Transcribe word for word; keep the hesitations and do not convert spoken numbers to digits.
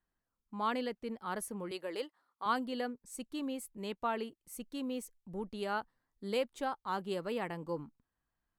மாநிலத்தின் அரசு மொழிகளில் ஆங்கிலம், சிக்கிமீஸ் நேபாளி, சிக்கிமீஸ் (பூட்டியா), லேப்ச்சா ஆகியவை அடங்கும்.